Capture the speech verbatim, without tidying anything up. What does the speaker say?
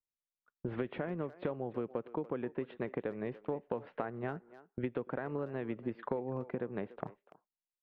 Звичайно, в цьому випадку політичне керівництво повстання відокремлене від військового керівництва.